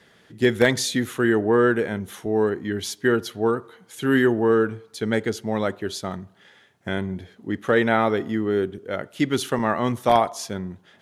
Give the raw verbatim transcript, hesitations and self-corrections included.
Give thanks to you for your word and for your Spirit's work through your word to make us more like your Son. And we pray now that you would uh, keep us from our own thoughts and